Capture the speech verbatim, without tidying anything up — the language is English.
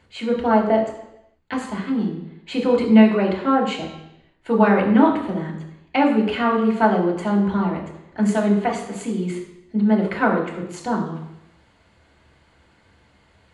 She replied that, as to hanging, she thought it no great hardship, for were it not for that, every cowardly fellow would turn pirate, and so infest the seas, and men of courage would starve.